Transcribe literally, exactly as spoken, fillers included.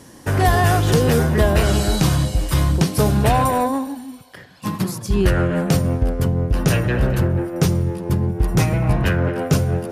Car je pleure pour ton manque de style.